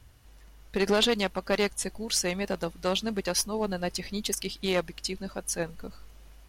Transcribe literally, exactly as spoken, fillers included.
Предложения по коррекции курса и методов должны быть основаны на технических и объективных оценках.